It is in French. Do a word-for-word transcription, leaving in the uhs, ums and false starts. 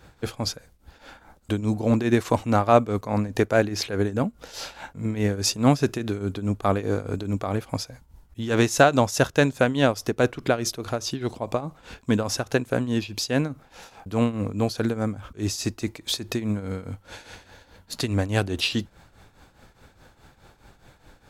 les Français. De nous gronder des fois en arabe quand on n'était pas allé se laver les dents. Mais euh, sinon, c'était de, de, nous parler, euh, de nous parler français. Il y avait ça dans certaines familles, alors c'était pas toute l'aristocratie, je crois pas, mais dans certaines familles égyptiennes, dont, dont celle de ma mère. Et c'était, c'était, une, c'était une manière d'être chic.